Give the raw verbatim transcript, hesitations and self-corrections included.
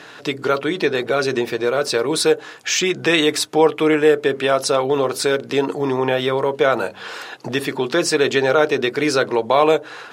gratuite de gaze din Federația Rusă și de exporturile pe piața unor țări din Uniunea Europeană. Dificultățile generate de criza globală